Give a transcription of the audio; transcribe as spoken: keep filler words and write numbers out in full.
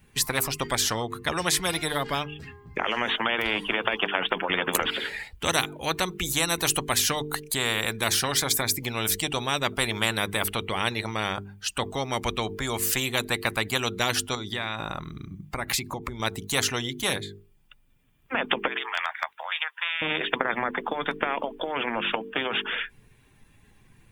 Επιστρέφω στο Πασόκ. Καλό μεσημέρι, κύριε Παπά. Καλό μεσημέρι, κύριε Τάκη. Ευχαριστώ πολύ για την πρόσκληση. Τώρα, όταν πηγαίνατε στο Πασόκ και εντασσόσασταν στην κοινοβουλευτική ομάδα, περιμένατε αυτό το άνοιγμα στο κόμμα από το οποίο φύγατε, καταγγέλλοντάς το για πραξικοπηματικές λογικές? Ναι, το περίμενα, θα πω, γιατί στην πραγματικότητα ο κόσμος ο οποίος